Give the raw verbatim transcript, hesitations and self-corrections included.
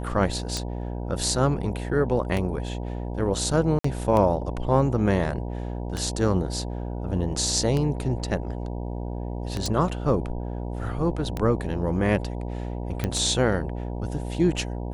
crisis of some incurable anguish, there will suddenly fall upon the man the stillness of an insane contentment. It is not hope, for hope is broken and romantic and concerned with the future.